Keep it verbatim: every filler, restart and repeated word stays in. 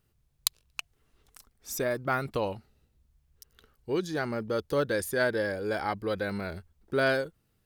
Se gbãtɔ. Wodzi amegbetɔ ɖe sia ɖe le ablɔɖe me kple